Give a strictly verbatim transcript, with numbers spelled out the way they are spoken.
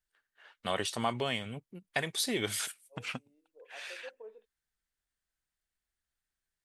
Na hora de tomar banho, não, era impossível. horrível. Até depois